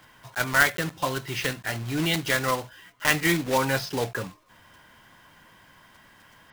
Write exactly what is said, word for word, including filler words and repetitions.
American politician and Union General Henry Warner Slocum.